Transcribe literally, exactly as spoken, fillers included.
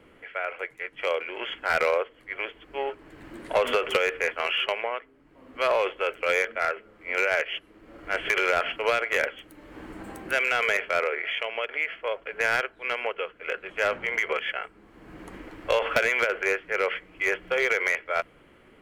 فرهنگ چالوس، هراس، فیروزکوه، آزادراه تهران شمال و آزادراه قزوین رشت مسیر رفت و برگشت. ضمن محورهای شمالی فاقد هر گونه مداخلت جوی می باشند. آخرین وضعیت ترافیکی سایر محور